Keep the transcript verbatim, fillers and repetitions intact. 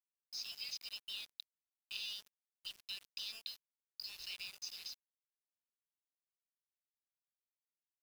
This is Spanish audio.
Sigue escribiendo e impartiendo conferencias.